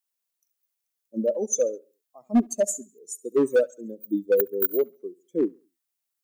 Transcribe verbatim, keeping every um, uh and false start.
And they're also, I haven't tested this, but these are actually meant to be very, very waterproof too.